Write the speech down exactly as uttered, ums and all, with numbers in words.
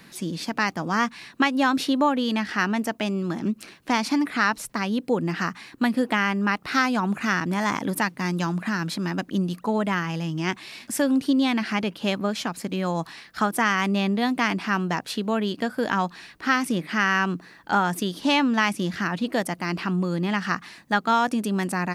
สีใช่ป่ะแต่ว่ามัดย้อมชิโบรินะคะมันจะเป็นเหมือนแฟชั่นคราฟต์สไตล์ญี่ปุ่นนะคะมันคือการมัดผ้าย้อมครามนี่แหละรู้จักการย้อมครามใช่ไหมแบบอินดิโก้ไดร์อะไรอย่างเงี้ยซึ่งที่เนี่ยนะคะ The Cave Workshop Studio เขาจะเน้นเรื่องการทำแบบชิโบริก็คือเอาผ้าสีครามเอ่อสีเข้มลายสีขาวที่เกิดจากการทำมือเนี่ยแหละค่ะแล้วก็จริงๆมันจะ